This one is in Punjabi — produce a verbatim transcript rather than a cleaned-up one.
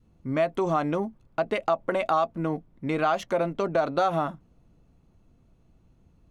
ਮੈਂ ਤੁਹਾਨੂੰ ਅਤੇ ਆਪਣੇ ਆਪ ਨੂੰ ਨਿਰਾਸ਼ ਕਰਨ ਤੋਂ ਡਰਦਾ ਹਾਂ।